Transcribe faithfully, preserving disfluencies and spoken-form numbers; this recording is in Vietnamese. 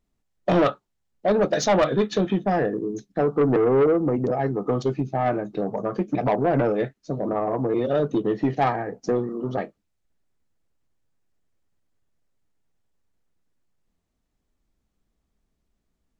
Ờ, ờ, nhưng mà tại sao bạn lại thích chơi FIFA nhỉ? Theo tôi nhớ mấy đứa anh của tôi chơi FIFA là kiểu bọn nó thích đá bóng ngoài đời ấy, xong bọn nó mới ờ, tìm đến FIFA để chơi lúc rảnh.